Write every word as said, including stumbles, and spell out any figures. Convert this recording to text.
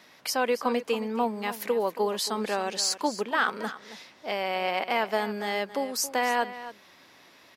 Så har det kommit in många frågor som rör skolan, även bostad,